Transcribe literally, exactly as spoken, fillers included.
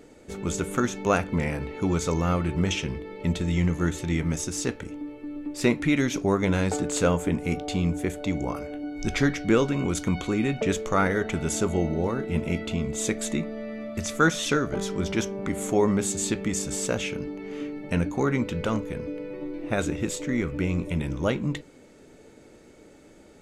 was the first black man who was allowed admission into the University of Mississippi. Saint Peter's organized itself in eighteen fifty-one. The church building was completed just prior to the Civil War in eighteen sixty. Its first service was just before Mississippi's secession, and according to Duncan, has a history of being an enlightened